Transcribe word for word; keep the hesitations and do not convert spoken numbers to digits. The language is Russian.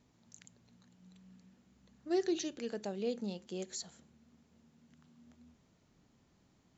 выключи приготовление кексов